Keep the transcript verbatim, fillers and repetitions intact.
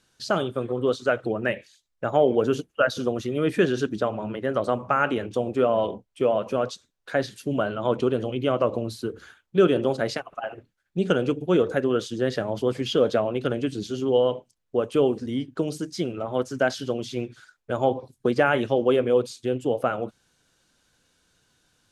上一份工作是在国内，然后我就是住在市中心，因为确实是比较忙，每天早上八点钟就要就要就要开始出门，然后九点钟一定要到公司，六点钟才下班。你可能就不会有太多的时间想要说去社交，你可能就只是说我就离公司近，然后是在市中心，然后回家以后我也没有时间做饭，我